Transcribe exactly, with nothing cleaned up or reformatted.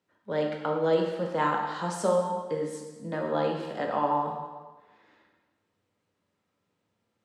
Like a life without hustle is no life at all.